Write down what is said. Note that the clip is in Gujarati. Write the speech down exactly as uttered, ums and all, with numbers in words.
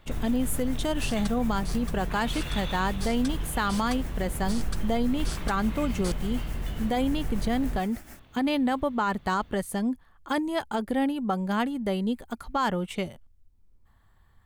અને સિલચર શહેરોમાંથી પ્રકાશિત થતા દૈનિક સામાયિક પ્રસંગ, દૈનિક પ્રાંતોજ્યોતિ, દૈનિક જનકંઠ અને નબબાર્તા પ્રસંગ અન્ય અગ્રણી બંગાળી દૈનિક અખબારો છે.